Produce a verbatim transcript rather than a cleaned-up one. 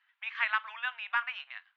มีใครรับรู้เรื่องนี้บ้างได้อีกเนี่ย